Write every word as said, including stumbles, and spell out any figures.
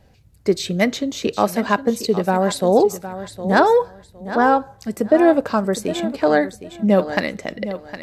Did she mention she also happens to devour souls? No? Well, it's a bit of a conversation killer. No pun intended.